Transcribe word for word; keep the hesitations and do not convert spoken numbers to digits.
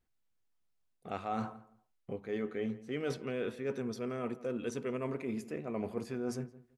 Ajá. Ok, ok. Sí, me, me- fíjate, me suena ahorita el- ese primer nombre que dijiste, a lo mejor sí es ese.